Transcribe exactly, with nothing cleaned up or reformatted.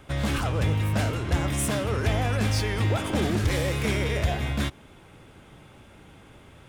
How is a love so rare and true?